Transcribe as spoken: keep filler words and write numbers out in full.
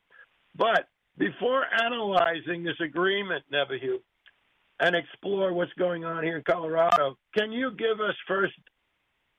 But before analyzing this agreement, Nebahu, and explore what's going on here in Colorado, can you give us first